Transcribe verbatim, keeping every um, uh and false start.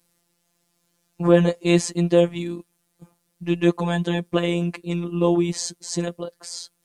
When is Interview, the documentary playing in Louis Cineplex?